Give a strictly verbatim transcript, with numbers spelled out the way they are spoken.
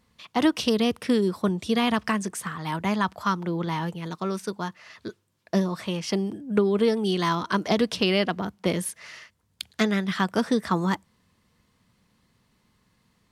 educated คือคนที่ได้รับการศึกษาแล้วได้รับความรู้แล้วอย่างเงี้ยเราก็รู้สึกว่าเออโอเคฉันรู้เรื่องนี้แล้ว I'm educated about this อันนั้นนะคะก็คือคำว่า